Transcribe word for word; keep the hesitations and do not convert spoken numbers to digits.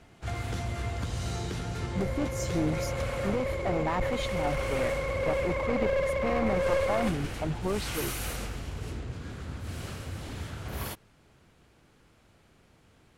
The Fitzhughs lived a lavish life there that included experimental farming and horse racing.